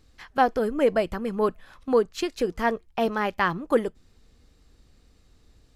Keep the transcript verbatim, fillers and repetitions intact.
Vào tối mười bảy tháng mười một, một chiếc trực thăng M I tám của lực